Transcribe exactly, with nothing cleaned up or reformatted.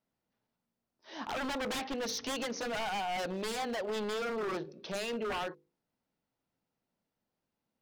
I remember back in Muskegon, some uh, a man that we knew who came to our